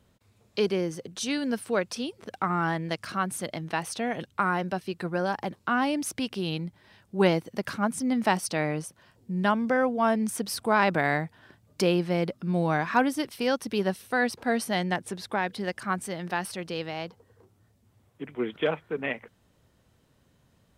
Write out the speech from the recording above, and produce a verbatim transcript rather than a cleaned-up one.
It is June the fourteenth on The Constant Investor, and I'm Buffy Gorilla, and I am speaking with The Constant Investor's number one subscriber, David Moore. How does it feel to be the first person that subscribed to The Constant Investor, David? It was just an act.